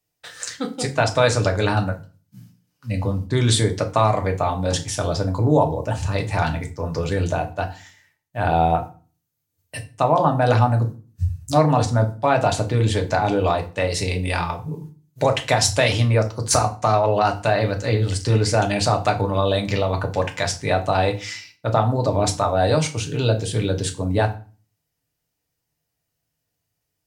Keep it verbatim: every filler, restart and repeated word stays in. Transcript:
Sitten taas toisaalta kyllähän niin kuin tylsyyttä tarvitaan myöskin sellaisen niin kuin luovuuteen, tai itse ainakin tuntuu siltä, että, ää, että tavallaan meillähän on niin kuin, normaalisti me paetaan sitä tylsyyttä älylaitteisiin ja podcasteihin, jotkut saattaa olla, että eivät, ei olisi tylsää, niin saattaa kuunnella lenkillä vaikka podcastia tai jotain muuta vastaavaa. Ja joskus yllätys, yllätys, kun jät